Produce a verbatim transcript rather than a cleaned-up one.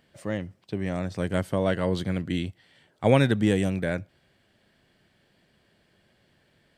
frame, to be honest. Like, I felt like I was going to be, I wanted to be a young dad.